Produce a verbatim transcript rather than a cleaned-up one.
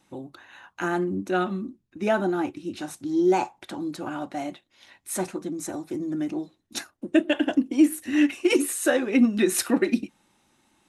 And um, the other night he just leapt onto our bed, settled himself in the middle. he's he's so indiscreet.